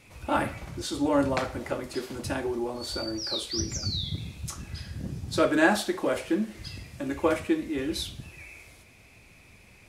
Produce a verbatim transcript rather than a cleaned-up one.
Hi, this is Loren Lockman coming to you from the Tanglewood Wellness Center in Costa Rica. So I've been asked a question, and the question is,